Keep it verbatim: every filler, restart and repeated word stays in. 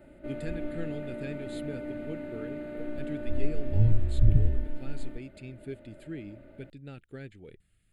Lieutenant Colonel Nathaniel Smith of Woodbury entered the Yale Law School in the class of eighteen fifty-three, but did not graduate.